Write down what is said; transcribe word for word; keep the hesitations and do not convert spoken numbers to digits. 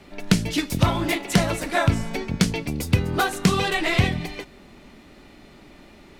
Cute ponytails and curls must put an end.